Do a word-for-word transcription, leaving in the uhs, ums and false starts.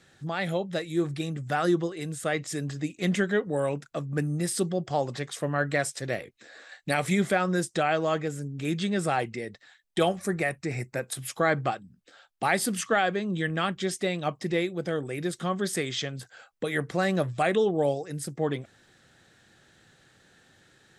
My hope that you have gained valuable insights into the intricate world of municipal politics from our guest today. Now, if you found this dialogue as engaging as I did, don't forget to hit that subscribe button. By subscribing, you're not just staying up to date with our latest conversations, but you're playing a vital role in supporting